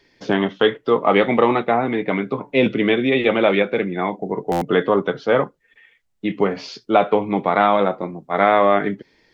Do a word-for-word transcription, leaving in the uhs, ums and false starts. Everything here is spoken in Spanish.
En efecto, había comprado una caja de medicamentos el primer día y ya me la había terminado por completo al tercero. Y pues la tos no paraba, la tos no paraba.